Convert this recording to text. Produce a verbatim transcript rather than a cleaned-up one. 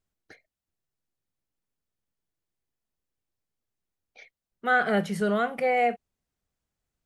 Ma eh, ci sono anche